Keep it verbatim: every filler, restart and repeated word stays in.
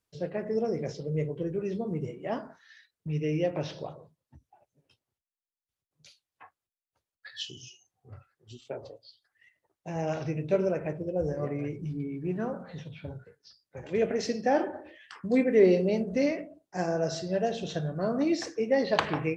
aquesta càtedra de Gastronomia, Cultura i Turisme, Mireia, Mireia Pasqual. Jesús. Jesús Francés. El director de la cátedra de Oli y Vino, Jesús Francés. Bueno, voy a presentar muy brevemente a la señora Susana Malnis. Ella es arquitecta.